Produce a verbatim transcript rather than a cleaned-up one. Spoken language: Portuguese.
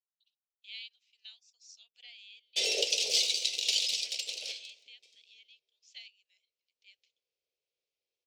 E aí no final só sobra ele e, tenta, e ele consegue, né? Ele tenta